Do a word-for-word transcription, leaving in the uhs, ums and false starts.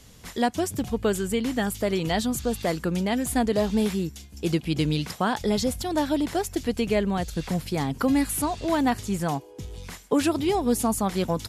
La Poste propose aux élus d'installer une agence postale communale au sein de leur mairie. Et depuis deux mille trois, la gestion d'un relais poste peut également être confiée à un commerçant ou un artisan. Aujourd'hui, on recense environ